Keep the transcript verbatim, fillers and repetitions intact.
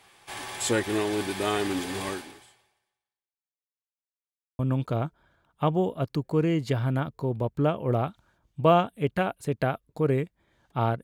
second only to diamonds and hardness. ᱱᱚᱝᱠᱟ ᱟᱵᱚ ᱟᱛᱩ ᱠᱚᱨᱮ ᱡᱟᱦᱟᱱᱟᱜ ᱠᱚ ᱵᱟᱯᱞᱟ ᱚᱲᱟᱜ ᱵᱟ ᱮᱴᱟᱜ ᱥᱮᱴᱟᱜ ᱠᱚᱨᱮ ᱟᱨ